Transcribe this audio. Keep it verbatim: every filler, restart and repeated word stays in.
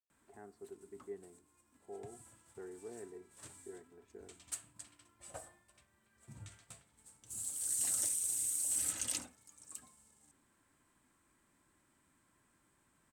cancelled at the beginning or very rarely during the show.